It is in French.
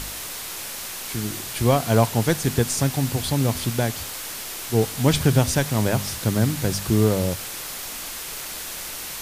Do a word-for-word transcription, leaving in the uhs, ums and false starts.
Tu, tu vois, alors qu'en fait, c'est peut-être cinquante pour cent de leur feedback. Bon, moi, je préfère ça que l'inverse, quand même, parce que... Euh,